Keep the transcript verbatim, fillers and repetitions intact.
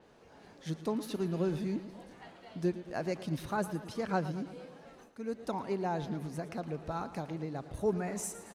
Je tombe sur une revue de, avec une phrase de Pierre Rabhi, que le temps et l'âge ne vous accablent pas, car il est la promesse